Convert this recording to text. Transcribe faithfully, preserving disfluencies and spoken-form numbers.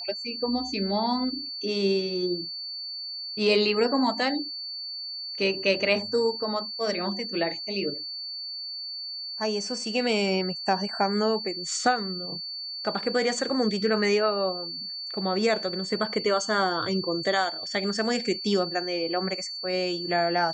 así como Simón y, y el libro como tal, ¿qué, qué crees tú, cómo podríamos titular este libro? Ay, eso sí que me, me estás dejando pensando. Capaz que podría ser como un título medio como abierto, que no sepas qué te vas a, a encontrar. O sea, que no sea muy descriptivo, en plan del hombre que se fue y bla, bla, bla.